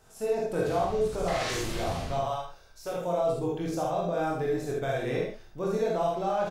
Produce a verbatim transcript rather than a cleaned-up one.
से तजावुज करार दे दिया। कहा सरफराज बुगटी साहब बयान देने से पहले वजीर दाखिला